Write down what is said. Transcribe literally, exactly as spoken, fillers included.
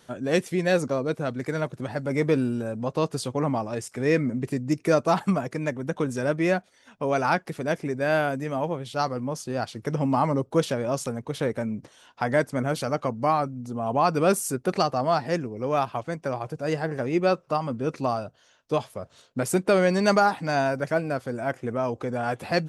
لقيت في ناس جربتها قبل كده. انا كنت بحب اجيب البطاطس واكلها مع الايس كريم، بتديك كده طعم اكنك بتاكل زلابيا. هو العك في الاكل ده دي معروفه في الشعب المصري، عشان كده هم عملوا الكشري. اصلا الكشري كان حاجات ملهاش علاقه ببعض مع بعض، بس بتطلع طعمها حلو، اللي هو حرفيا انت لو حطيت اي حاجه غريبه الطعم بيطلع تحفه. بس انت بما اننا بقى احنا دخلنا في الاكل بقى وكده، هتحب